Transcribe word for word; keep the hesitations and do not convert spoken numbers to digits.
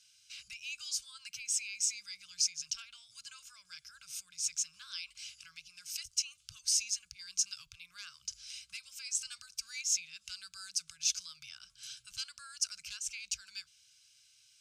The Eagles won the K C A C regular season title with an overall record of forty-six and nine and are making their fifteenth postseason appearance in the opening round. They will face the number three seeded Thunderbirds of British Columbia. The Thunderbirds are the Cascade Tournament